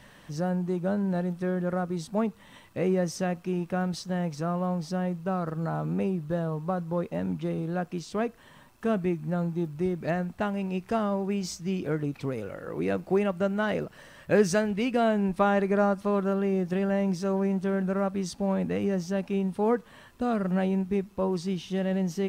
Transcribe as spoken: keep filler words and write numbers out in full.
Zandigan at in third, Rapis Point. Eyasaki comes next alongside Darna, Maybell, Bad Boy M J, Lucky Strike, Kabig ng Dibdib, and Tanging Ikaw is the early trailer. We have Queen of the Nile, Zandigan fighting it out for the lead. Three lengths away in third, Rapis Point. Eyasaki in fourth, Darna in fifth position, and in sixth,